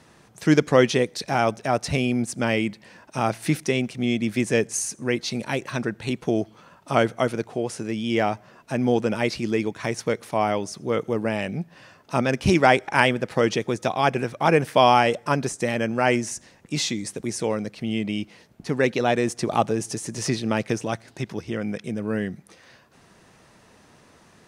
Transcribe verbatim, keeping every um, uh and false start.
Through the project, our, our teams made uh, fifteen community visits, reaching eight hundred people over, over the course of the year, and more than eighty legal casework files were, were ran. Um, and a key rate, aim of the project was to identify, understand and raise issues that we saw in the community to regulators, to others, to decision makers like people here in the, in the room.